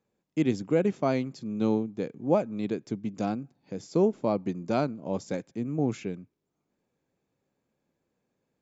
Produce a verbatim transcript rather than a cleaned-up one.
It is gratifying to know that what needed to be done has so far been done or set in motion.